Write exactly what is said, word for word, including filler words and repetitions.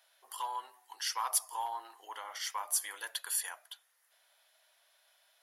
braun und schwarzbraun oder schwarz-violett gefärbt.